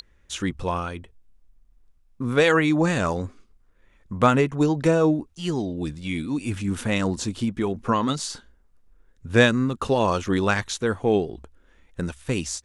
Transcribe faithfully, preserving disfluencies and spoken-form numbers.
replied. Very well, but it will go ill with you if you fail to keep your promise. Then the claws relaxed their hold, and the face